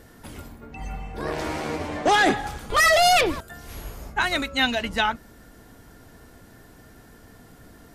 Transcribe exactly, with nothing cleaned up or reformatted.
Woi! Malin! Tanya mitnya nggak dijaga.